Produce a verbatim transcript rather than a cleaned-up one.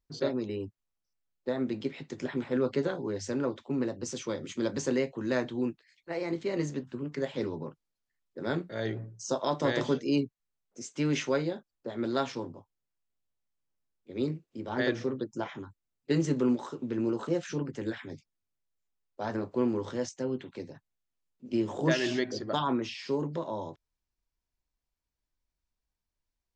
ده بتعمل ايه؟ تعمل بتجيب حته لحمه حلوه كده، ويا سلام لو تكون ملبسه شويه، مش ملبسه اللي هي كلها دهون، لا يعني فيها نسبه دهون كده حلوه برضه. تمام. ايوه تسقطها، تاخد ماشي. ايه، تستوي شويه، تعمل لها شوربه. جميل، يبقى عندك حلو. شوربه لحمه. تنزل بالمخ... بالملوخيه في شوربه اللحمه دي، بعد ما تكون الملوخيه استوت وكده، تعمل بيخش ميكس بقى. طعم الشوربه اه